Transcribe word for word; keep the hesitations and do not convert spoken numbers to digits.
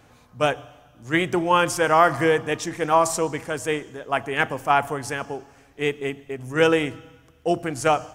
But read the ones that are good that you can also, because they, like the Amplified, for example, it, it, it really opens up